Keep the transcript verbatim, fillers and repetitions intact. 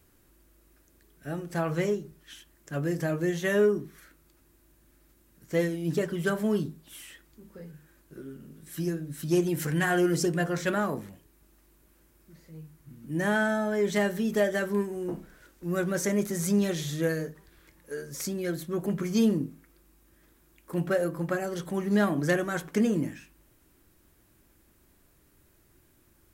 Um, talvez, talvez, talvez já houve. Tem, que é que usavam isso? Ok. Uh, Figueira infernal, eu não sei como é que eles chamavam. Não sei. Não, eu já vi, dava um, umas maçanetazinhas uh, assim, uh, compridinho, comparadas com o limão, mas eram mais pequeninas.